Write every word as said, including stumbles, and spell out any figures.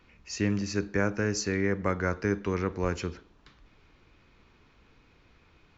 семьдесят пятая серия богатые тоже плачут